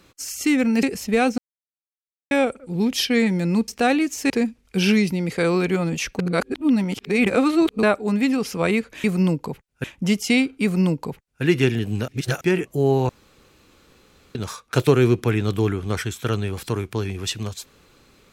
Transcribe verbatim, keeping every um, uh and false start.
С Северной связаны лучшие минуты столицы жизни Михаила Ларионовича Кудрявцева. Он видел своих и внуков, детей и внуков. Лидия Леонидовна, теперь о которые выпали на долю нашей страны во второй половине восемнадцатого